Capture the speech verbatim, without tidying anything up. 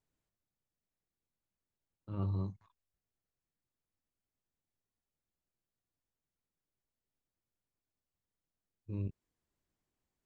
हाँ हाँ। हम्म।